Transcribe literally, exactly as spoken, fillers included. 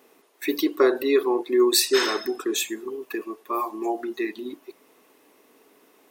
Fittipaldi rentre lui aussi à la boucle suivante et repart Morbidelli et